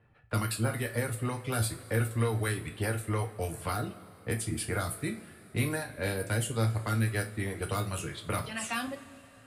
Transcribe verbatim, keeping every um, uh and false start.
Τα μαξιλάρια Airflow Classic, Airflow Wavy και Airflow Oval, έτσι η σειρά αυτή, είναι, ε, τα έσοδα θα πάνε για, τη, για το άλμα ζωής. Μπράβο. Για να κάνουμε